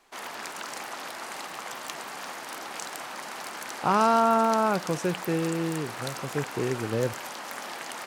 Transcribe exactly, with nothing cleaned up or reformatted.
Ah, com certeza, com certeza, lembro.